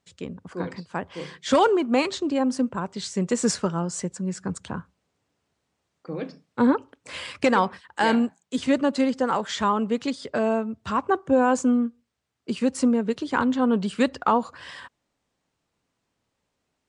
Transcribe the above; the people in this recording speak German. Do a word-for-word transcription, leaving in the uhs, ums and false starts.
gehen, auf gut, gar keinen Fall. Gut. Schon mit Menschen, die einem sympathisch sind, das ist Voraussetzung, ist ganz klar. Gut. Aha. Genau. Ja. Ähm, ich würde natürlich dann auch schauen, wirklich äh, Partnerbörsen, ich würde sie mir wirklich anschauen und ich würde auch